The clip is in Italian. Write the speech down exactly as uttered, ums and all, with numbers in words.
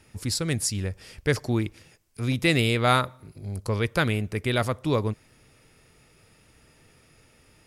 un fisso mensile, per cui riteneva mh, correttamente che la fattura con